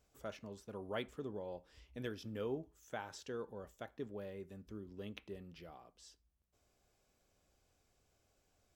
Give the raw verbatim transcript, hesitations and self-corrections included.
professionals that are right for the role, and there's no faster or effective way than through LinkedIn Jobs.